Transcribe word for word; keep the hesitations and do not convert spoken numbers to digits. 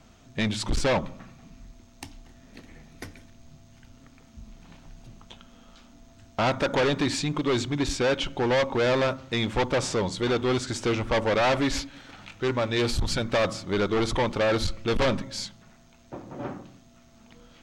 Em discussão? Ata quarenta e cinco, dois mil e sete, coloco ela em votação. Os vereadores que estejam favoráveis, permaneçam sentados. Vereadores contrários, levantem-se.